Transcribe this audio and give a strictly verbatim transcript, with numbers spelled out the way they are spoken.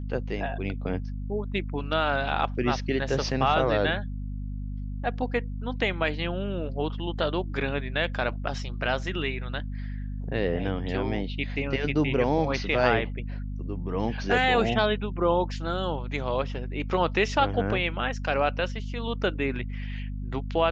Tá tendo, é, por enquanto. O tipo, na, a, por isso na, que ele nessa tá sendo fase, falado. Né? É porque não tem mais nenhum outro lutador grande, né, cara? Assim, brasileiro, né? É, é não, realmente. Que tem, tem o do Bronx, vai. Hype. O do Bronx é, é bom. O Charlie do Bronx, não, de Rocha. E pronto, esse eu uhum. acompanhei mais, cara. Eu até assisti luta dele. Do